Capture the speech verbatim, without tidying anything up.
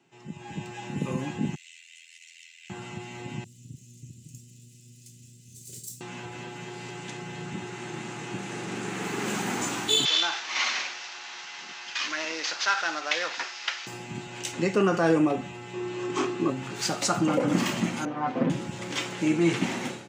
Saksakan na tayo. Dito na tayo mag magsaksak ng ano natin, T V.